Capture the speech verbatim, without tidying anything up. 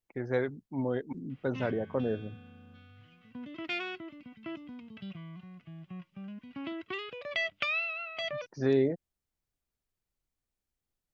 que ser muy, pensaría con eso. Sí,